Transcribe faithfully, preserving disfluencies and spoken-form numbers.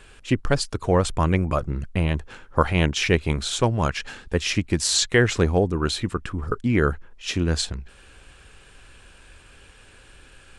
She pressed the corresponding button, and, her hand shaking so much that she could scarcely hold the receiver to her ear, she listened.